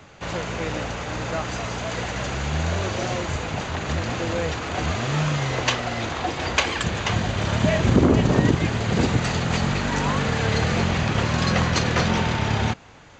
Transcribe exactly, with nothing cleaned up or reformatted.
feeling in the dust. Oh guys, on the way.